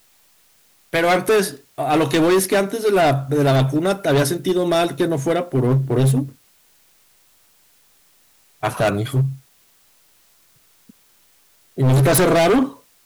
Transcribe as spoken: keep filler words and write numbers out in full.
Pero antes, a lo que voy es que antes de la, de la vacuna te había sentido mal que no fuera por, por eso. Ajá, hijo. ¿Y no se te hace raro?